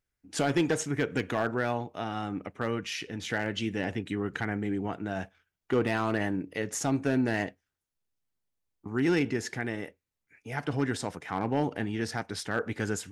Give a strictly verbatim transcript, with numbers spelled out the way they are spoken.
so I think that's the, the guardrail um, approach and strategy that I think you were kind of maybe wanting to go down. And it's something that really just kind of, you have to hold yourself accountable, and you just have to start, because it's